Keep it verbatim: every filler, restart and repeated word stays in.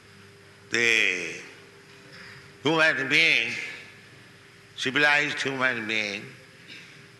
the human being, civilized human being,